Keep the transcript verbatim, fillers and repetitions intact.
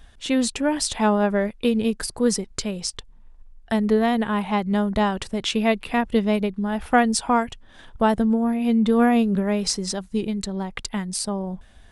She was dressed, however, in exquisite taste, and then I had no doubt that she had captivated my friend's heart by the more enduring graces of the intellect and soul.